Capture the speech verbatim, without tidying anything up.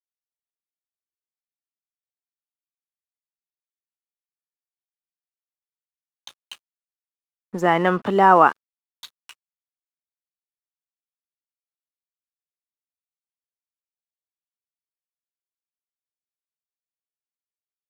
Zanen fulawa.